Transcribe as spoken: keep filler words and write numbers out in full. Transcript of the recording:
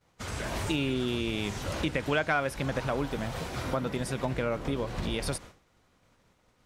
Y, y te cura cada vez que metes la ultimate, cuando tienes el Conqueror activo. Y eso es